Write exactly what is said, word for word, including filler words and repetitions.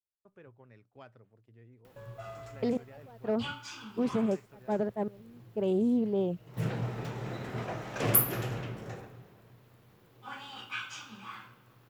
pero con el cuatro, porque yo digo, la el historia del cuatro. Uy, ese la historia cuatro también increíble.